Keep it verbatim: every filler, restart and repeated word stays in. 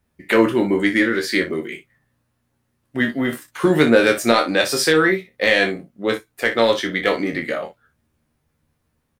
go to a movie theater to see a movie. We, we've proven that it's not necessary, and with technology, we don't need to go.